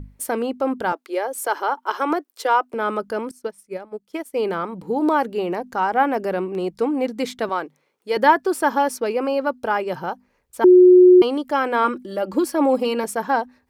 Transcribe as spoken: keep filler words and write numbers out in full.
समीपं प्राप्य, सः अहमद् चाप् नामकं स्वस्य मुख्यसेनां भूमार्गेण कारा नगरं नेतुं निर्दिष्टवान्, यदा तु सः स्वयमेव प्रायः सैनिकानां लघुसमूहेन सह